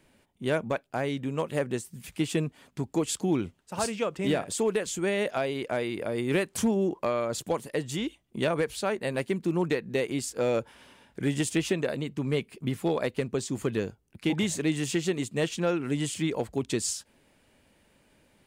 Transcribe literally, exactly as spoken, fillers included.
Yeah, but I do not have the certification to coach school. So how did you obtain yeah, that? Yeah, so that's where I I, I read through uh, Sports S G yeah, website, and I came to know that there is a registration that I need to make before I can pursue further. Okay, okay. This registration is National Registry of Coaches.